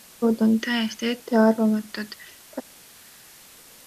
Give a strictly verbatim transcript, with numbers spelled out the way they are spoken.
Lood on täiesti ettearvamatud.